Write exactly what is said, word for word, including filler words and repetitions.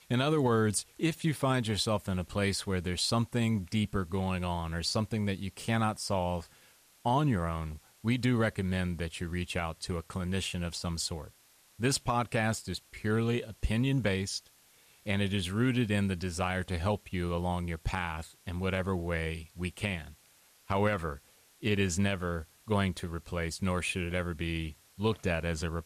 In other words, if you find yourself in a place where there's something deeper going on or something that you cannot solve on your own, we do recommend that you reach out to a clinician of some sort. This podcast is purely opinion-based, and it is rooted in the desire to help you along your path in whatever way we can. However, it is never going to replace, nor should it ever be looked at as a